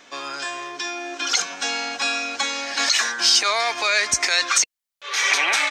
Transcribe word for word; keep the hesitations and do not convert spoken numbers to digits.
Your words cut